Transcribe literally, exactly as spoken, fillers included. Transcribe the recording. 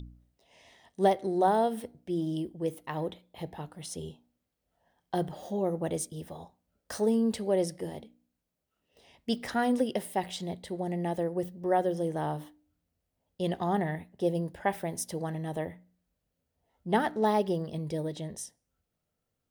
Let love be without hypocrisy. Abhor what is evil. Cling to what is good. Be kindly affectionate to one another with brotherly love, in honor giving preference to one another, not lagging in diligence,